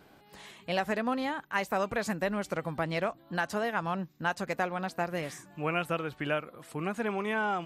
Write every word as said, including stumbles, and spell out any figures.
En la ceremonia ha estado presente nuestro compañero Nacho de Gamón. Nacho, ¿qué tal? Buenas tardes. Buenas tardes, Pilar. Fue una ceremonia